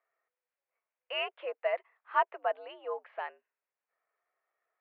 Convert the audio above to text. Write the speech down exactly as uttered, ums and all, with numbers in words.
ਇਹ ਖੇਤਰ ਹੱਥ ਬਦਲੀ ਯੋਗ ਸਨ।